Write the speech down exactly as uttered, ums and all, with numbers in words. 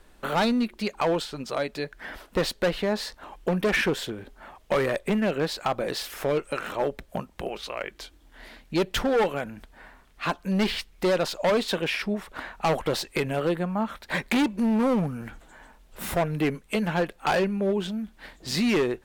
Reinigt die Außenseite des Bechers und der Schüssel, euer Inneres aber ist voll Raub und Bosheit. Ihr Toren, hat nicht der das Äußere schuf, auch das Innere gemacht? Gebt nun von dem Inhalt Almosen, siehe,